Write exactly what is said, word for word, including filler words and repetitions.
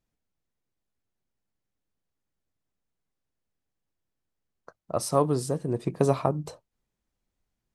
اصل هو بالذات ان في كذا حد